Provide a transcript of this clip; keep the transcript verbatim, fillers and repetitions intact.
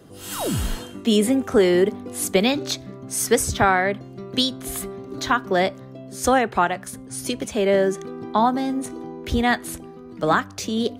These include spinach, Swiss chard, beets, chocolate, soy products, sweet potatoes, almonds, peanuts, black tea,